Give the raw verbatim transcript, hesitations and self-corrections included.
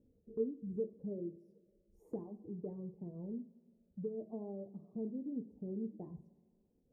eight zip codes south of downtown, there are one hundred ten fast